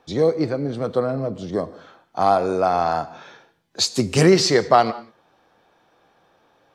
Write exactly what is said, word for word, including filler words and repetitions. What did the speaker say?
δυο ή θα μείνεις με τον ένα από τους δυο. Αλλά στην κρίση επάνω